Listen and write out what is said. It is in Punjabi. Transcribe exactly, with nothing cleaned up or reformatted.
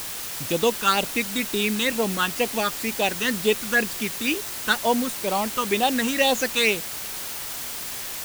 ਜਦੋਂ ਕਾਰਤਿਕ ਦੀ ਟੀਮ ਨੇ ਰੋਮਾਂਚਕ ਵਾਪਸੀ ਕਰਦਿਆਂ ਜਿੱਤ ਦਰਜ ਕੀਤੀ ਤਾਂ ਉਹ ਮੁਸਕਰਾਉਣ ਤੋਂ ਬਿਨਾਂ ਨਹੀਂ ਰਹਿ ਸਕੇ।